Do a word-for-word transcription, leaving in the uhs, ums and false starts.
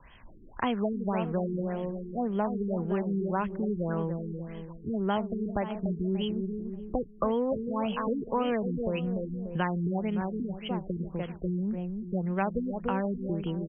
I love my romance, I love the really rocky road, I love thy buds and beauty, but oh, my hate orange thing, thy modern features in spring, when rubbing our beauty.